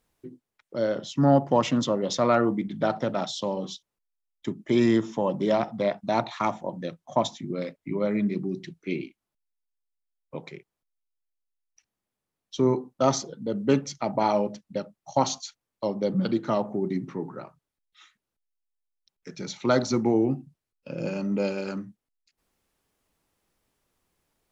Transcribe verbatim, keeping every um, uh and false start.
uh, small portions of your salary will be deducted as source to pay for their, their, that half of the cost you, were, you weren't able to pay. Okay. So that's the bit about the cost of the medical coding program. It is flexible and um,